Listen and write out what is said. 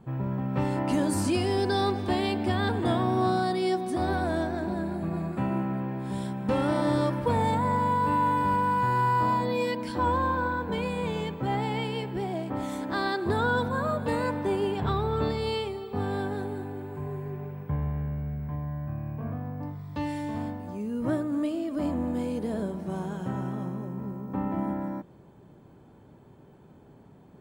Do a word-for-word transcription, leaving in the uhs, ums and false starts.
'Cause you don't think I know what you've done, but when you call me baby, I know I'm not the only one. You and me, we made a vow.